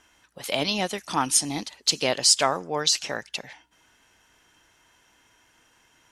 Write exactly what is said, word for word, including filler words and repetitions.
with any other consonant to get a Star Wars character.